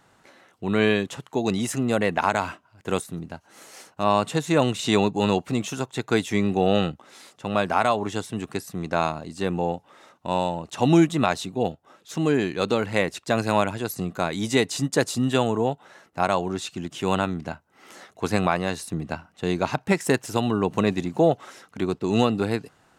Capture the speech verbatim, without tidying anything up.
오늘 첫 곡은 이승열의 나라 들었습니다. 어, 최수영 씨 오늘 오프닝 추석 체크의 주인공 정말 날아오르셨으면 좋겠습니다. 이제 뭐 어, 저물지 마시고 스물여덟 해 직장 생활을 하셨으니까 이제 진짜 진정으로 날아오르시기를 기원합니다. 고생 많이 하셨습니다. 저희가 핫팩 세트 선물로 보내드리고 그리고 또 응원도 해,